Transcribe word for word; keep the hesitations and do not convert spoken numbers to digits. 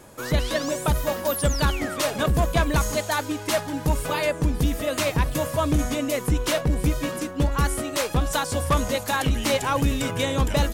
Chercher moi pas trop faut j'aime qu'à trouver. Non faut qu'aime la prête habiter pour nous frère pour nous vivre avec une famille bien éduquée pour vivre petite nous assurer. Comme ça son femme de qualité, ah oui, il gagne une belle